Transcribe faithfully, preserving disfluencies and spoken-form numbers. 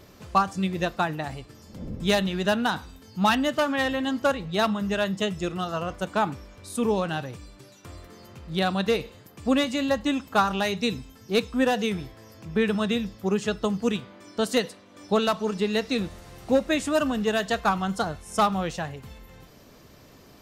पाच निविदा काढल्या आहेत। या निविदांना मान्यता मिळाल्यानंतर या मंदिरांच्या जीर्णोद्धाराचं काम सुरू होणार आहे। यामध्ये पुणे जिल्ह्यातील कार्ला येथील एकविरा देवी, बीडमधील पुरुषोत्तमपुरी तसेच कोल्हापूर जिल्ह्यातील कोपेश्वर मंदिराच्या कामांचा समावेश आहे।